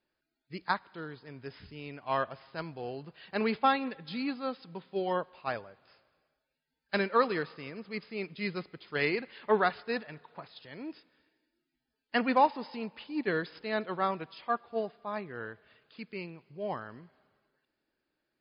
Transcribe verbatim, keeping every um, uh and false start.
The actors in this scene are assembled, and we find Jesus before Pilate. And in earlier scenes, we've seen Jesus betrayed, arrested, and questioned. And we've also seen Peter stand around a charcoal fire, keeping warm.